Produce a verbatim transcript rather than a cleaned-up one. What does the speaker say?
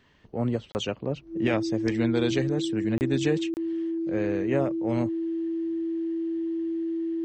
Onu ya tutacaqlar, ya səfir göndərəcəklər, sürgünə gedəcək, ya onu